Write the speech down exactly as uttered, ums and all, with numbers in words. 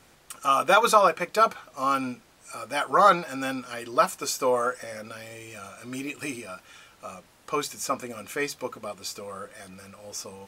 uh, that was all I picked up on uh, that run, and then I left the store, and I uh, immediately uh, uh, posted something on Facebook about the store, and then also